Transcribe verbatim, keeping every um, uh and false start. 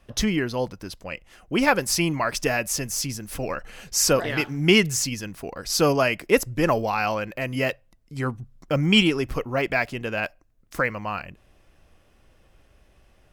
two years old at this point. We haven't seen Mark's dad since season four, so right. m- mid season four. So like it's been a while, and and yet you're immediately put right back into that frame of mind.